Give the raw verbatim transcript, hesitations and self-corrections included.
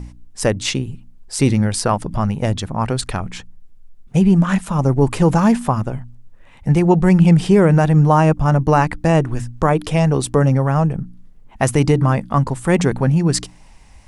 said she, seating herself upon the edge of Otto's couch. "Maybe my father will kill thy father, and they will bring him here and let him lie upon a black bed with bright candles burning around him, as they did my Uncle Frederick when he was killed."